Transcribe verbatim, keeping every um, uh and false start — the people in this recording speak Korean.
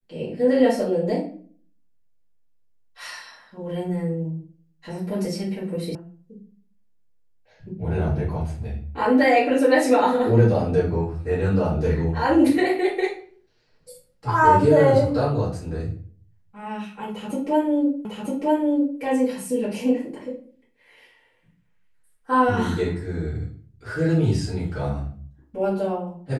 이렇게 흔들렸었는데, 올해는 다섯 번째 챔피언 볼 수 있... 올해는 안 될 것 같은데. 안 돼. 그런 소리 하지 마. 올해도 안 되고, 내년도 안 되고, 안 돼. 딱 안 네 개면 돼. 적당한 것 같은데. 아, 아니, 다섯 번, 다섯 번까지 갔으면 좋겠는데. 근데 이게 아, 그 흐름이 있으니까 맞아.